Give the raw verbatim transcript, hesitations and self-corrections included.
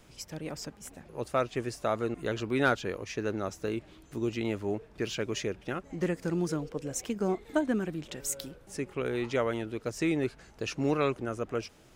historie osobiste. Otwarcie wystawy, jak żeby inaczej, o siedemnastej w godzinie W pierwszego sierpnia. Dyrektor Muzeum Podlaskiego Waldemar Wilczewski. Cykl działań edukacyjnych, też mural na zapleczu